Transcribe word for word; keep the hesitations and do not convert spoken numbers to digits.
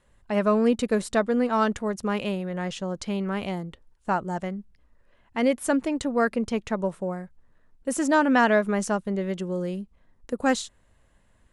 I have only to go stubbornly on towards my aim, and I shall attain my end, thought Levin. And it's something to work and take trouble for. This is not a matter of myself individually. The question